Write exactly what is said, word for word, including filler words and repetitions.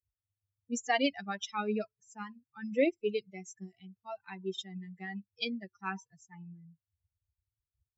We studied about Chao Yok-san, Andre Philip Desker, and Paul Abishanagan in the class assignment.